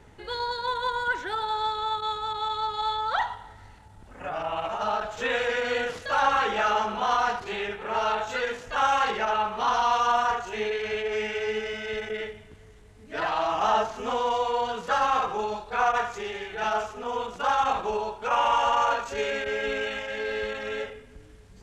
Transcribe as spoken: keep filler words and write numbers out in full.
Весну загукати.